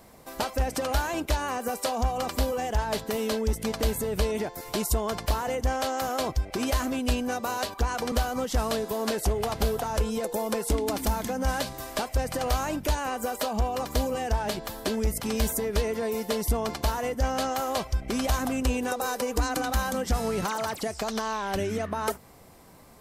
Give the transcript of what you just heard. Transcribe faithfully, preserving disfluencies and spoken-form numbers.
A festa é lá em casa, só rola fuleiragem. Tem uísque, tem cerveja e som de paredão. E as meninas batem com a bunda no chão. E começou a putaria, começou a sacanagem. A festa é lá em casa, só rola fuleiragem. Uísque e cerveja e tem som de paredão. E as meninas batem com a brava no chão. E rala a tcheca na areia, bate